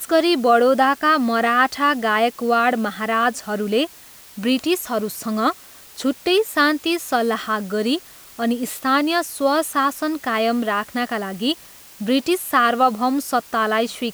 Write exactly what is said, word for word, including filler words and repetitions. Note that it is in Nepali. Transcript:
गरी बडोदाका मराठा गायकवाड महाराजहरूले ब्रिटिसहरूसँग छुट्टै शान्ति सल्लाह गरी अनि स्थानीय स्वशासन कायम राख्नका लागि ब्रिटिस सार्वभौमसत्तालाई स्वीकार